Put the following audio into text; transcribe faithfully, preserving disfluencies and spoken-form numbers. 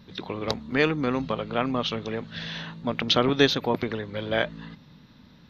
வைத்துக் கொள்கிறோம். மேலும் மேலும் பல கிராண்ட் மாஸ்டர்களையும் மற்றும் சர்வதேச கோப்பைகளையும் வெல்ல